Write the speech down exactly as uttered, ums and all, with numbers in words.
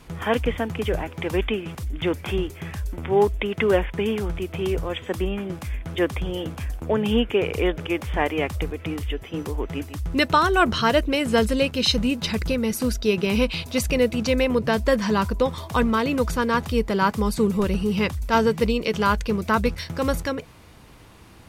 हर किस्म की जो एक्टिविटी जो थी वो टी टू एफ पे ही होती थी और सबीन जो थी उन्हीं के इर्द गिर्द सारी एक्टिविटीज जो थी वो होती थी। नेपाल और भारत में ज़लज़ले के शदीद झटके महसूस किए गए हैं, जिसके नतीजे में मुतअद्दिद हलाकतों और माली नुकसानात की इतलात मौसूल हो रही हैं। ताज़ा तरीन इतलात के मुताबिक कम अज कम